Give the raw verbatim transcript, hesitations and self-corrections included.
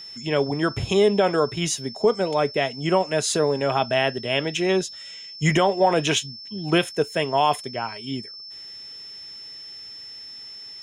You know, when you're pinned under a piece of equipment like that and you don't necessarily know how bad the damage is, you don't want to just lift the thing off the guy either.